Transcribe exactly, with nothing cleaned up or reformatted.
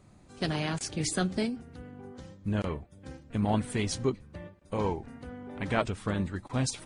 Can I ask you something? No. I'm on Facebook. Oh. I got a friend request